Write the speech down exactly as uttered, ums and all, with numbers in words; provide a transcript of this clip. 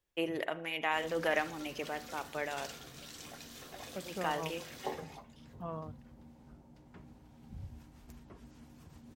तेल में डाल दो गरम होने के बाद पापड़ और अच्छा। निकाल के। हाँ।